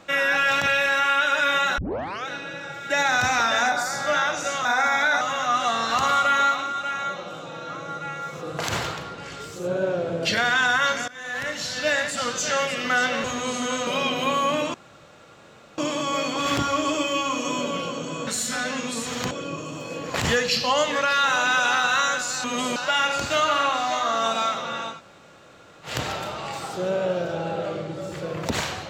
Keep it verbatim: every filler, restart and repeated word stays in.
چون من یک عمر است بردارم